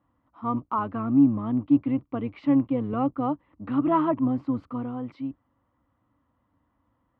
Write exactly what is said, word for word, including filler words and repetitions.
हम आगामी मानकीकृत परीक्षण के लऽ कऽ घबराहट महसूस कऽ रहल छी।